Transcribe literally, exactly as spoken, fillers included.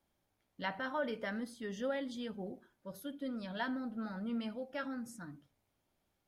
La parole est à Monsieur Joël Giraud, pour soutenir l'amendement numéro quarante-cinq.